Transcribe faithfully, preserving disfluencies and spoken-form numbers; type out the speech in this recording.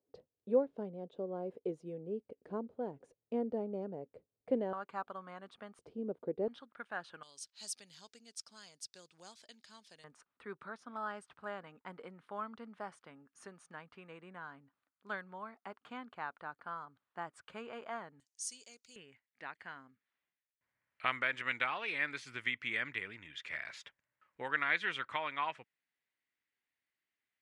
Your financial life is unique, complex, and dynamic. Kanawha Capital Management's team of credentialed professionals has been helping its clients build wealth and confidence through personalized planning and informed investing since nineteen eighty-nine. Learn more at can cap dot com. That's K A N C A P dot com. I'm Benjamin Dolly, and this is the V P M Daily Newscast. Organizers are calling off a